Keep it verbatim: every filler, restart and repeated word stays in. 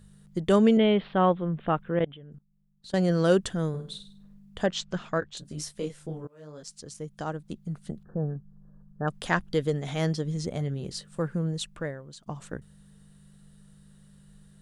The Domine salvum fac regem, sung in low tones, touched the hearts of these faithful royalists as they thought of the infant king, now captive in the hands of his enemies, for whom this prayer was offered.